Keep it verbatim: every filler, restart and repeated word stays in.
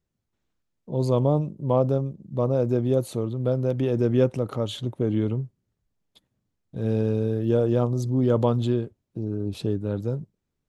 O zaman madem bana edebiyat sordun, ben de bir edebiyatla karşılık veriyorum. Ee, ya yalnız bu yabancı e, şeylerden.